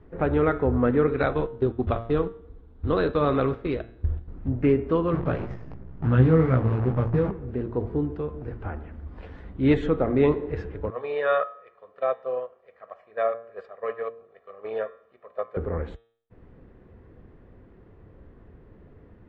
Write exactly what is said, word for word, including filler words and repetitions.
española con mayor grado de ocupación, no de toda Andalucía, de todo el país, mayor grado de ocupación del conjunto de España. Y eso también es economía, es contrato, es capacidad de desarrollo de economía y por tanto de progreso.